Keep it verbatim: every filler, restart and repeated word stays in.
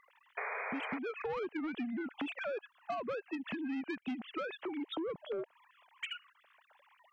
Ich bin erfreut über die Möglichkeit, arbeitsintensive Dienstleistungen zu erproben.